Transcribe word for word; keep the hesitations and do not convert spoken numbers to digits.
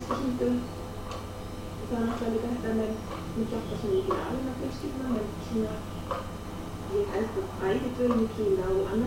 Sitten saanut niitä tänne mikäppäs niitä aina pystyt mä mennä. Ja häyttä kaikki työn, mikä on